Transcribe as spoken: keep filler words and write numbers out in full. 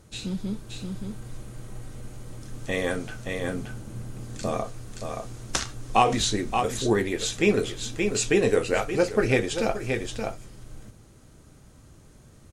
Mm-hmm. Mm-hmm. And and uh, uh, obviously, obviously the four eighty Spina, Spina, Spina goes out. That's pretty heavy stuff. That's pretty heavy stuff.